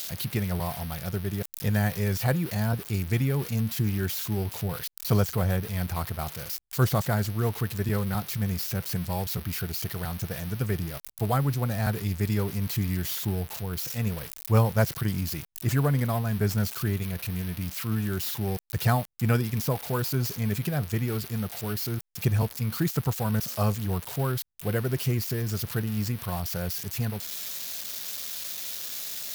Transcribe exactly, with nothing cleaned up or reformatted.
I keep getting a lot on my other video, and that is how do you add a video into your Skool course? So let's go ahead and talk about this. First off, guys, real quick video, not too many steps involved, so be sure to stick around to the end of the video. But why would you want to add a video into your Skool course anyway? Well, that's pretty easy. If you're running an online business, creating a community through your Skool account, you know that you can sell courses, and if you can have videos in the courses, it can help increase the performance of your course. Whatever the case is, it's a pretty easy process. It's handled